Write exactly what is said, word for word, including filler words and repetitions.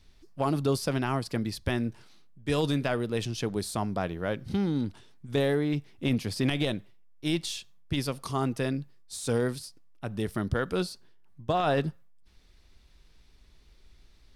one of those seven hours can be spent building that relationship with somebody, right? Hmm, very interesting. Again, each piece of content serves a different purpose, but